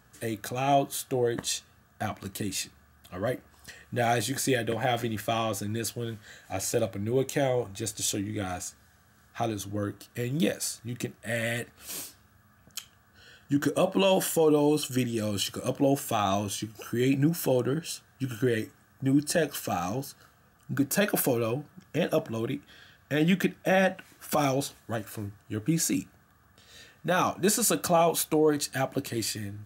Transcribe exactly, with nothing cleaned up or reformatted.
a cloud storage application. All right. Now, as you can see, I don't have any files in this one. I set up a new account just to show you guys how this works. And yes, you can add, you can upload photos, videos, you can upload files, you can create new folders, you can create new text files, you can take a photo and upload it, and you can add files right from your P C. Now, this is a cloud storage application